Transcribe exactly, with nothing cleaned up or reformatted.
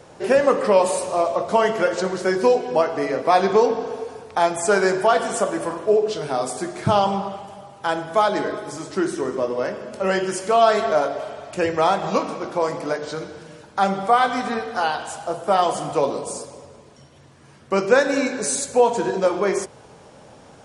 They came across a, a coin collection which they thought might be valuable, and so they invited somebody from an auction house to come and value it. This is a true story, by the way. Anyway, this guy uh, came round, looked at the coin collection, and valued it at a thousand dollars. But then he spotted in the waste